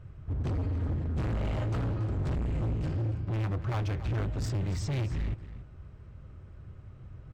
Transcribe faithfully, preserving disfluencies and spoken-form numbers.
We have a project here at the C D C